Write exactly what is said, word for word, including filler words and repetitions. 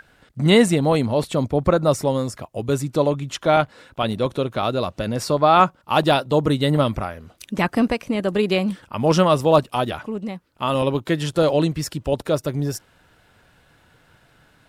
Dnes je mojím hosťom popredná slovenská obezitologička, pani doktorka Adela Penesová. Aďa, dobrý deň vám prajem. Ďakujem pekne, dobrý deň. A môžem vás volať Aďa? Kľudne. Áno, lebo keďže to je olympijský podcast, tak my